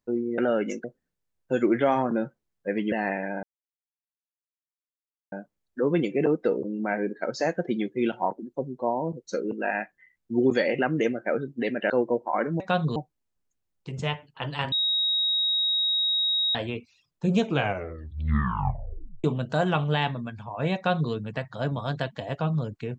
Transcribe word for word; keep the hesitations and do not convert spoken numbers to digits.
hơi lời những cái hơi rủi ro nữa, tại vì là đối với những cái đối tượng mà khảo sát á, thì nhiều khi là họ cũng không có thực sự là vui vẻ lắm để mà khảo để mà trả câu câu hỏi, đúng Có người, không? chính xác. Anh anh là gì? Thứ nhất là dù mình tới lân la mà mình hỏi á, có người người ta cởi mở, người ta kể, có người kiểu